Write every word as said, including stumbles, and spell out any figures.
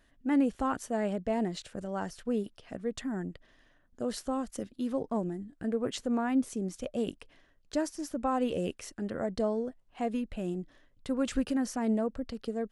Many thoughts that I had banished for the last week had returned, those thoughts of evil omen under which the mind seems to ache, just as the body aches under a dull, heavy pain to which we can assign no particular